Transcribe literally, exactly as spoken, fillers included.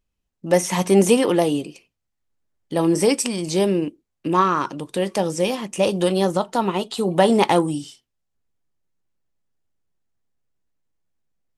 بس هتنزلي قليل. لو نزلتي الجيم مع دكتور التغذية هتلاقي الدنيا ظابطة معاكي وباينة قوي.